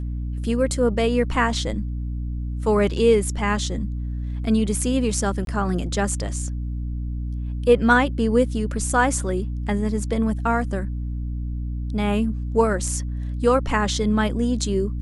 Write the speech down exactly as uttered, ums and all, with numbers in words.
if you were to obey your passion, for it is passion, and you deceive yourself in calling it justice. It might be with you precisely as it has been with Arthur. Nay, worse, your passion might lead you